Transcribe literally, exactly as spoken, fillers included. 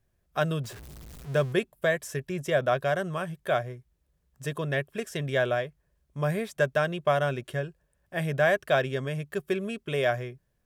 Anuj the big fat city जे अदाकारनि मां हिकु आहे, जेको नेटफ्लिक्स इंडिया लाइ महेश दत्तानी पारां लिखियलु ऐं हिदायतकारीअ में हिकु फ़िल्मी प्ले आहे।